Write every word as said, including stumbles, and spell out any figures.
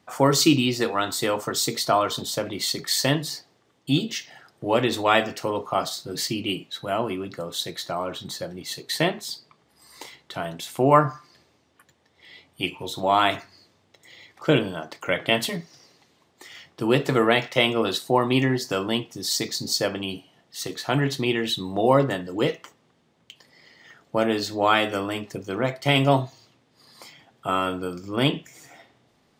four C Ds that were on sale for six dollars and seventy-six cents each. What is why the total cost of those C Ds? Well, we would go six dollars and seventy-six cents times four equals Y. Clearly not the correct answer. The width of a rectangle is four meters. The length is six and seventy-six hundredths meters more than the width. What is Y the length of the rectangle? Uh, the length